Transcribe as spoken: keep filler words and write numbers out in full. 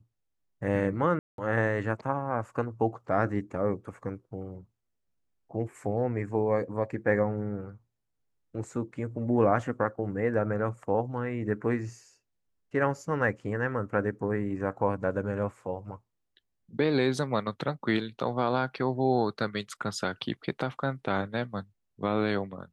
É, mano, é, já tá ficando um pouco tarde e tal. Eu tô ficando com, com fome. Vou, vou aqui pegar um, um suquinho com bolacha pra comer da melhor forma e depois tirar um sonequinho, né, mano? Pra depois acordar da melhor forma. Beleza, mano, tranquilo. Então vai lá que eu vou também descansar aqui, porque tá ficando tarde, né, mano? Valeu, mano.